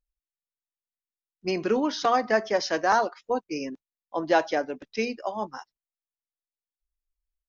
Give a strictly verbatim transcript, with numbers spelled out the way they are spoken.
Myn broer sei dat hja sa dadelijk fuortgiene omdat hja der betiid ôf moat.